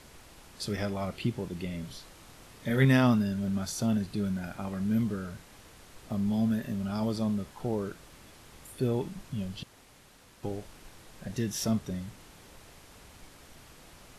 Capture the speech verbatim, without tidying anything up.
so we had a lot of people at the games. Every now and then when my son is doing that, I'll remember a moment, and when I was on the court, Phil, you know, I did something,